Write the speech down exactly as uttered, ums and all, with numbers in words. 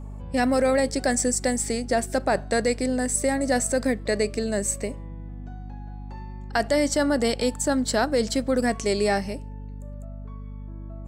ह्या मुरवड्याची कन्सिस्टन्सी जास्त पातळ देखील नसते आणि जास्त घट्ट देखील नसते। आता ह्याच्यामध्ये एक चमचा वेलची पूड घातलेली आहे।